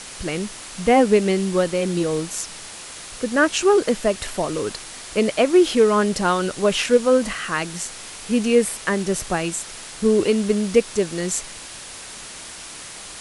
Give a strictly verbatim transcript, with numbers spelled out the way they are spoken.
discipline, their women were their mules. The natural effect followed. In every Huron town were shriveled hags, hideous and despised, who in vindictiveness